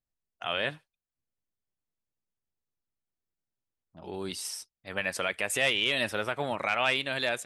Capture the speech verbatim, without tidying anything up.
A ver. Uy, es Venezuela, ¿qué hace ahí? Venezuela está como raro ahí, no se le hace.